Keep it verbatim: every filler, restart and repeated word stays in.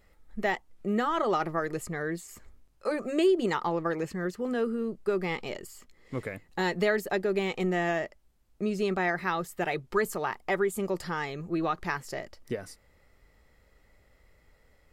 that not a lot of our listeners, or maybe not all of our listeners, will know who Gauguin is. Okay. Uh, there's a Gauguin in the museum by our house that I bristle at every single time we walk past it. Yes.